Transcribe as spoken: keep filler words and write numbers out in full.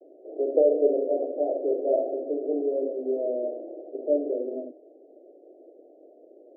We're going to have a part of that and continue on the uh, Sunday now.